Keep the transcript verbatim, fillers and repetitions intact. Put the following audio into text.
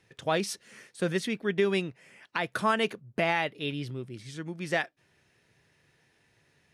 twice. So this week we're doing iconic bad eighties movies. These are movies that